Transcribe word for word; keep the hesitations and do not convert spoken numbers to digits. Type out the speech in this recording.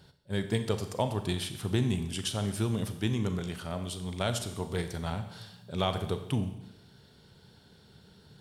En ik denk dat het antwoord is verbinding. Dus ik sta nu veel meer in verbinding met mijn lichaam. Dus dan luister ik ook beter naar. En laat ik het ook toe.